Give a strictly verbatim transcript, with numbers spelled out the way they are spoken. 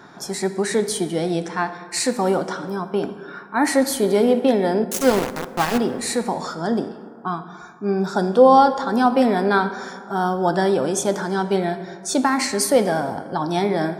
其实不是取决于他是否有糖尿病，而是取决于病人自我管理是否合理啊。嗯，很多糖尿病人呢，呃，我的有一些糖尿病人，七八十岁的老年人，